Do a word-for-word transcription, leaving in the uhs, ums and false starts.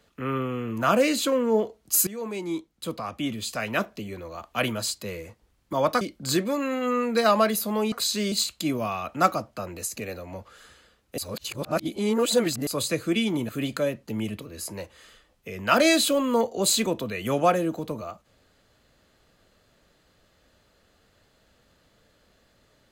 うーん、ナレーションを強めにちょっとアピールしたいなっていうのがありまして、まあ私、自分であまりその意識はなかったんですけれども、そしてフリーに振り返ってみるとですね、ナレーションのお仕事で呼ばれることが